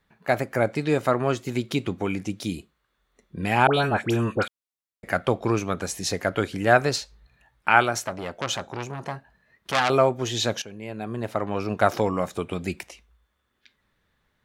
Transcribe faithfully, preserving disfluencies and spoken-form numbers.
Κάθε κρατήδιο εφαρμόζει τη δική του πολιτική. Με άλλα να κλείνουν τα εκατό κρούσματα στις εκατό χιλιάδες, άλλα στα διακόσια κρούσματα και άλλα όπως η Σαξονία να μην εφαρμόζουν καθόλου αυτό το δείκτη.